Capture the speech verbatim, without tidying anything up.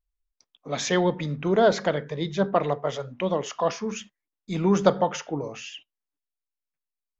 La seua pintura es caracteritza per la pesantor dels cossos i l'ús de pocs colors.